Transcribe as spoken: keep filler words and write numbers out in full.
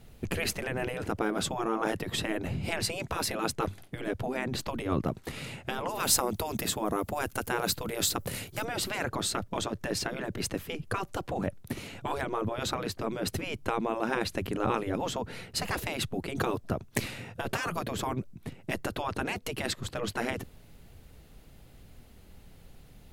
Kristillinen iltapäivä suoraan lähetykseen Helsingin Pasilasta Yle Puheen studiolta. Luvassa on tunti suoraa puhetta täällä studiossa ja myös verkossa osoitteessa yle piste fi kautta puhe. Ohjelmaan voi osallistua myös twiittaamalla hashtagilla Alia Husu sekä Facebookin kautta. Tarkoitus on, että tuota nettikeskustelusta heitä